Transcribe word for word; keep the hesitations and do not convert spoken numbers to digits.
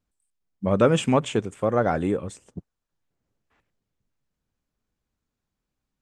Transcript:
ما هو ده مش ماتش تتفرج عليه اصلا.